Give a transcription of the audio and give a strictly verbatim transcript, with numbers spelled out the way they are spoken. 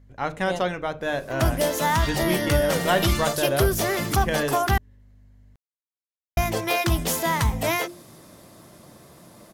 I was kind of yeah. talking about that uh, this weekend. I'm glad you brought that up because